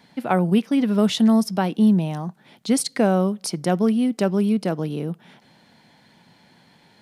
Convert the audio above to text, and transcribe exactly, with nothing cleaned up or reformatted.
our weekly devotionals by email, just go to w w w